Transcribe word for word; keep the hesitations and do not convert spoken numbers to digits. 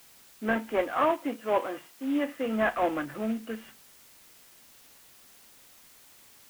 Men kin altyd wol in stier fine om in hûn te